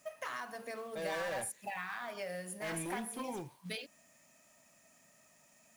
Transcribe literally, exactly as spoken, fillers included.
transitada pelo lugar, é, as praias, né? É as casinhas muito... bem